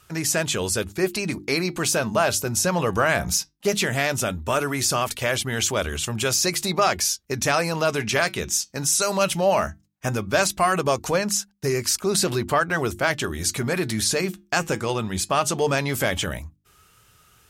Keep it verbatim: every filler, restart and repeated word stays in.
and essentials at fifty to eighty percent less than similar brands. Get your hands on buttery soft cashmere sweaters from just sixty bucks, Italian leather jackets, and so much more. And the best part about Quince, they exclusively partner with factories committed to safe, ethical, and responsible manufacturing.